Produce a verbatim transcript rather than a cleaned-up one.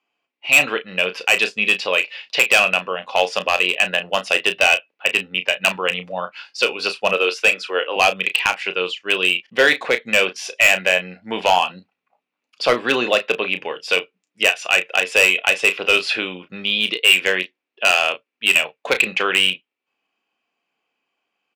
handwritten notes. I just needed to like take down a number and call somebody, and then once I did that, I didn't need that number anymore. So it was just one of those things where it allowed me to capture those really very quick notes and then move on. So I really like the Boogie Board. So yes, I, I say I say for those who need a very uh, you know quick and dirty